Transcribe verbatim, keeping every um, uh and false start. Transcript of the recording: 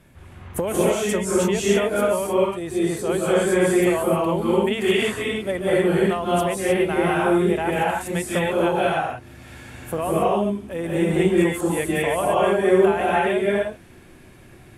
Forschung zum Skitransport ist aus unserer Sicht vor allem wichtig, weil wir ganz wenig genaue Berechnungsmethoden haben. Vor allem im Hinblick auf die Gefahrenbeurteilungen.